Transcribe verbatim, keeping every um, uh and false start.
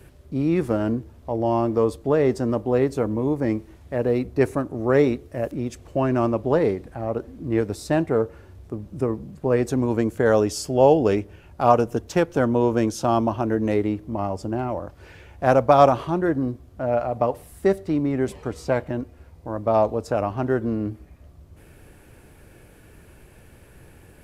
even along those blades, and the blades are moving at a different rate at each point on the blade. Out near the center, the, the blades are moving fairly slowly. Out at the tip, they're moving some one hundred eighty miles an hour. At about one hundred, uh, about fifty meters per second, or about, what's that, one hundred and